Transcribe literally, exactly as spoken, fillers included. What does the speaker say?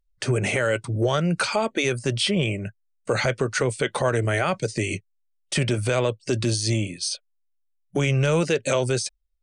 to inherit one copy of the gene for hypertrophic cardiomyopathy to develop the disease. We know that Elvis